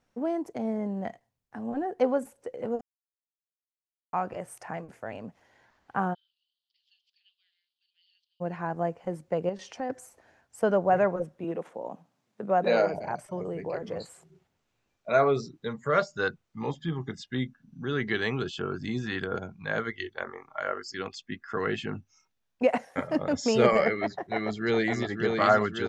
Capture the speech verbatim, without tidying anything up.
Went in, I want to, it was, it was August time frame. Um, would have like his biggest trips. So the weather was beautiful. The weather Yeah, was I absolutely think it was. gorgeous. And I was impressed that most people could speak really good English. So it was easy to navigate. I mean, I obviously don't speak Croatian, Yeah, uh, me so either. it was it was really easy to get by with just